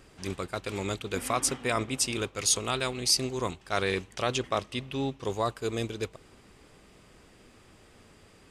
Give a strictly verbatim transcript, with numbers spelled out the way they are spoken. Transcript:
din păcate, în momentul de față, pe ambițiile personale a unui singur om, care trage partidul, provoacă membrii de partid.